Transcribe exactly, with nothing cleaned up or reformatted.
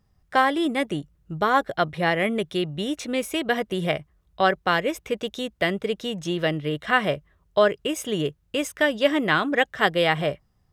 काली नदी बाघ अभयारण्य के बीच में से बहती है और पारिस्थितिकी तंत्र की जीवन रेखा है और इसलिए इसका यह नाम रखा गया है।